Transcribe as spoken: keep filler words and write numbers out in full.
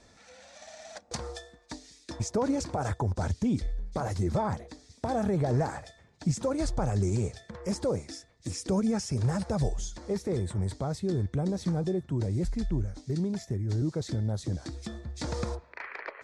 Historias para compartir, para llevar, para regalar. Historias para leer. Esto es Historias en Alta Voz. Este es un espacio del Plan Nacional de Lectura y Escritura del Ministerio de Educación Nacional.